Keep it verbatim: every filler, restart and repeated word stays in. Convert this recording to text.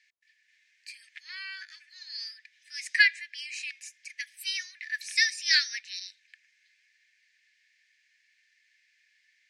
to Paul Award for his contributions to the field of sociology.